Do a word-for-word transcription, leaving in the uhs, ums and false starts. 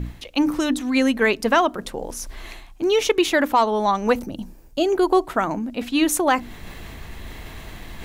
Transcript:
which includes really great developer tools. And you should be sure to follow along with me. In Google Chrome, if you select